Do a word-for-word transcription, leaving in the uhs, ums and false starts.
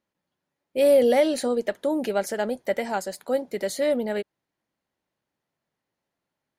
E L L soovitab tungivalt seda mitte teha, sest kontide söömine võib